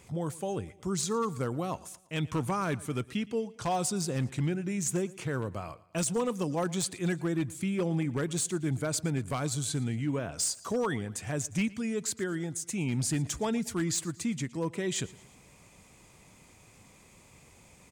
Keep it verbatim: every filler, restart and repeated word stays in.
more fully, preserve their wealth, and provide for the people, causes, and communities they care about. As one of the largest integrated fee-only registered investment advisors in the U S, Corient has deeply experienced teams in twenty-three strategic locations.